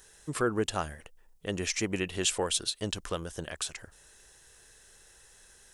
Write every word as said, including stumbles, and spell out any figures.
Mumford retired and distributed his forces into Plymouth and Exeter.